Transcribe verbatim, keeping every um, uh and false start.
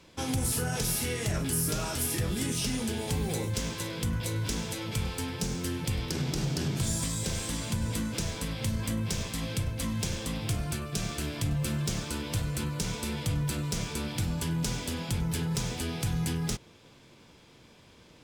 Совсем, совсем ни к чему.